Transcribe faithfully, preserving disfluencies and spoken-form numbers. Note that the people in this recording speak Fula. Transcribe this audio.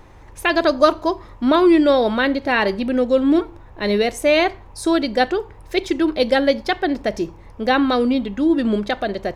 sagata gorko mawninowo manditare jibinogol mum anniversaire soodi gato fecci ɗum e galleji capanɗe tati ngam mawnide duuɓi mum capanɗe tati